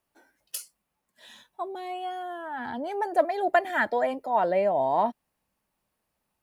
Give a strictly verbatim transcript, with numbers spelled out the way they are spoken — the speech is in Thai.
ทำไมอะ นี่มันจะไม่รู้ปัญหาตัวเองก่อนเลยเหรอ?